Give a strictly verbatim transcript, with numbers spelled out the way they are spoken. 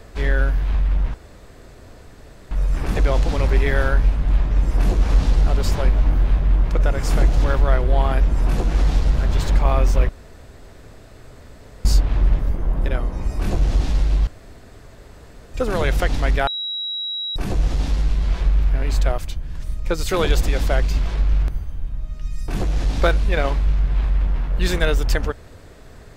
Here. Maybe I'll put one over here. I'll just like put that effect wherever I want. And just cause like, you know, it doesn't really affect my guy. You know, he's toughed. Because it's really just the effect. But, you know, using that as a temporary